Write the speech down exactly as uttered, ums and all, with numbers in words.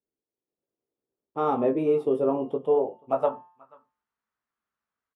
हाँ, मैं भी यही सोच रहा हूँ तो तो मतलब